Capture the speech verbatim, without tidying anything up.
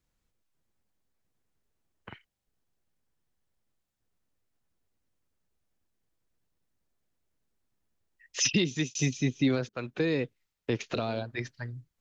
Sí, sí, sí, sí, sí, bastante extravagante, extraño.